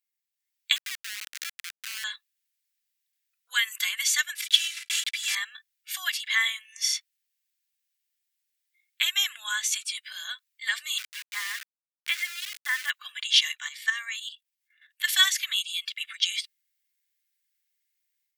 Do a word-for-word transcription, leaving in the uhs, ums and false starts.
Wednesday the seventh of June, eight p m, forty pounds. Aimez-moi si tu peux, Love Me If You Can is a new stand-up comedy show by Farry, the first comedian to be produced